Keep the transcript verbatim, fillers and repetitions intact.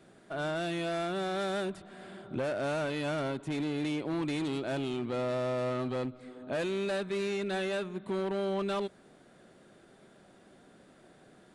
آيات لآيات لأولي الألباب الذين يذكرون